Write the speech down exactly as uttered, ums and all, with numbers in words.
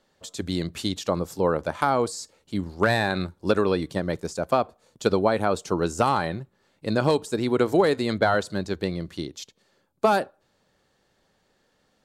to be impeached on the floor of the House. He ran, literally, you can't make this stuff up, to the White House to resign in the hopes that he would avoid the embarrassment of being impeached. But